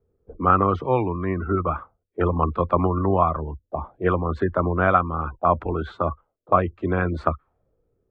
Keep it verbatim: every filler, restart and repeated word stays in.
Mä en olisi ollut niin hyvä ilman tota mun nuoruutta, ilman sitä mun elämää Tapulissa kaikkinensa.